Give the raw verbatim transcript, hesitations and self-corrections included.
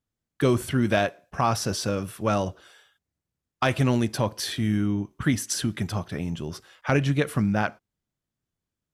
go through that process of, well, I can only talk to priests who can talk to angels. How did you get from that